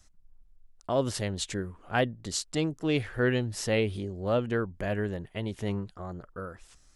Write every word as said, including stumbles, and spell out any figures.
All the same is true. I distinctly heard him say he loved her better than anything on the earth.